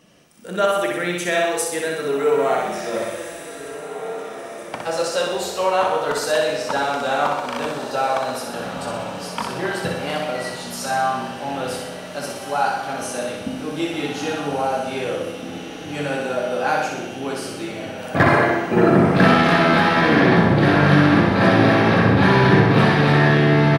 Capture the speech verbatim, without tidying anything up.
Enough of the Green Channel, let's get into the real rocking stuff. As I said, we'll start out with our settings down, down, and then we'll dial in some different tones. So here's the amp as it should sound, almost as a flat kind of setting. It'll give you a general idea of, you know, the, the actual voice of the amp.